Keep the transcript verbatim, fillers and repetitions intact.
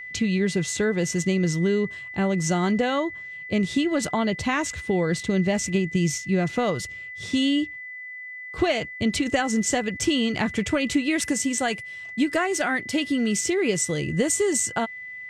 two years of service. His name is Lou Elizondo, and he was on a task force to investigate these U F Os. He quit in two thousand seventeen after twenty-two years because he's like, you guys aren't taking me seriously. This is uh,